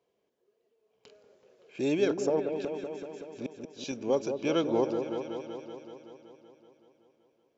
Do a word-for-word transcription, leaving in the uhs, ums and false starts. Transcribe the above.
Фейерверк, Санкт-Петербург, две тысячи двадцать первый год.